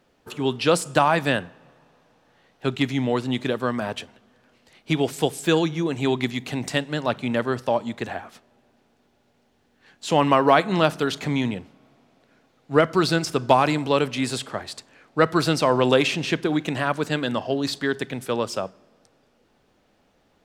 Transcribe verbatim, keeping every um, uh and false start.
If you will just dive in, he'll give you more than you could ever imagine. He will fulfill you and he will give you contentment like you never thought you could have. So on my right and left, there's communion. Represents the body and blood of Jesus Christ. Represents our relationship that we can have with him and the Holy Spirit that can fill us up.